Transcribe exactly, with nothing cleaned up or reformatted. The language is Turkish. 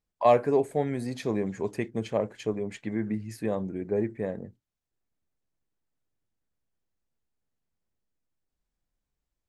Arkada o fon müziği çalıyormuş. O tekno şarkı çalıyormuş gibi bir his uyandırıyor. Garip yani.